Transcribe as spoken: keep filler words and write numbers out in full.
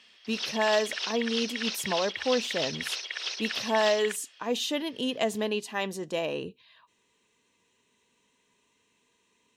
because I need to eat smaller portions, because I shouldn't eat as many times a day.